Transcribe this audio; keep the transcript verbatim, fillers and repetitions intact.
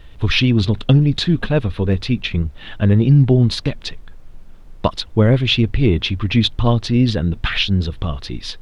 for she was not only too clever for their teaching and an inborn sceptic, but wherever she appeared she produced parties and the passions of parties,